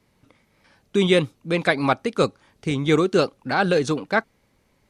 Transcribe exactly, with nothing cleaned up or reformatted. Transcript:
Tuy nhiên, bên cạnh mặt tích cực thì nhiều đối tượng đã lợi dụng các